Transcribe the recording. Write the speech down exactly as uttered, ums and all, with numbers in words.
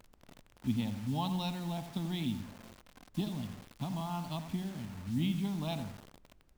We have one letter left to read. Dylan, come on up here and read your letter.